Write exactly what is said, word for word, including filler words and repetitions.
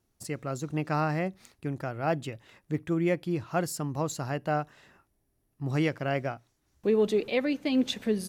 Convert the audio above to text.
प्लाजुक ने कहा है कि उनका राज्य विक्टोरिया की हर संभव सहायता मुहैया कराएगा। We will do everything to